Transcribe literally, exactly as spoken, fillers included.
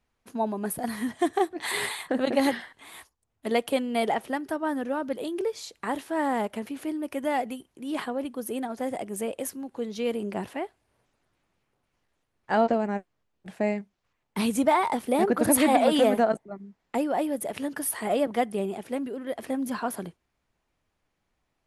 في ماما مثلا. بجد. لكن الافلام طبعا الرعب الانجليش، عارفه كان في فيلم كده ليه ليه حوالي جزئين او ثلاثة اجزاء اسمه كونجيرينج، عارفاه؟ اه طبعا عارفاه. اهي دي بقى انا افلام كنت بخاف قصص جدا من الفيلم حقيقيه. ده اصلا. ايوه ايوه، دي افلام قصص حقيقيه بجد، يعني افلام بيقولوا الافلام دي حصلت.